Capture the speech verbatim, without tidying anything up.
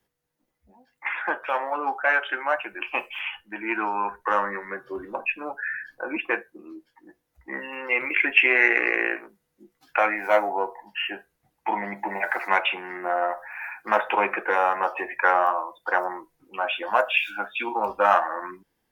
само да го кажа, че мача, дали, дали да в правилния момент този мач, но вижте, не мисля, че тази загуба ще промени по някакъв начин на настройката на ЦСКА спрямо нашия матч. Със сигурност да,